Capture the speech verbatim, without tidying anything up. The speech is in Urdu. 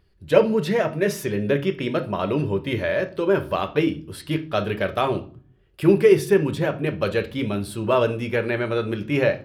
جب مجھے اپنے سلنڈر کی قیمت معلوم ہوتی ہے تو میں واقعی اس کی قدر کرتا ہوں، کیونکہ اس سے مجھے اپنے بجٹ کی منصوبہ بندی کرنے میں مدد ملتی ہے۔